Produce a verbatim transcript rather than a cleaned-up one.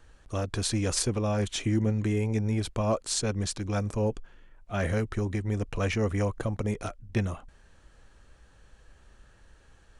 "Glad to see a civilized human being in these parts," said Mister Glenthorpe. "I hope you'll give me the pleasure of your company at dinner."